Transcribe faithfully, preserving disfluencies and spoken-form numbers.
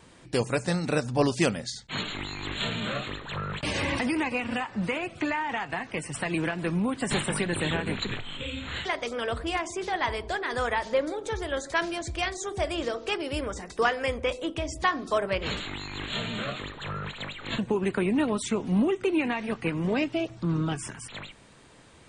Te ofrecen Redvoluciones. Hay una guerra declarada que se está librando en muchas estaciones de radio. La tecnología ha sido la detonadora de muchos de los cambios que han sucedido, que vivimos actualmente y que están por venir. Un público y un negocio multimillonario que mueve masas.